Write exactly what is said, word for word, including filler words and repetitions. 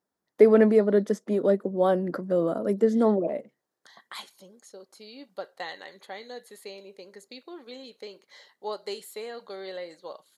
They wouldn't be able to just beat, like, one gorilla. Like, there's no way. I think so too, but then I'm trying not to say anything because people really think, well, they say a gorilla is what,